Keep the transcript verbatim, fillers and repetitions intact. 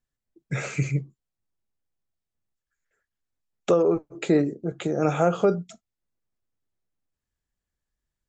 طب اوكي اوكي انا هاخد